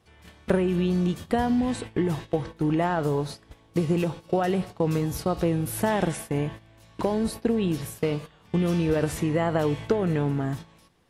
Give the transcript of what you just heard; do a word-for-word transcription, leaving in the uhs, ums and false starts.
reivindicamos los postulados desde los cuales comenzó a pensarse, construirse una universidad autónoma